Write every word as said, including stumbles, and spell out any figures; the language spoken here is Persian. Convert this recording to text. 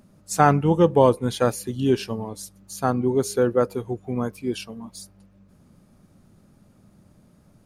صندوق بازنشستگی شماست، صندوق ثروت حکومتی شماست.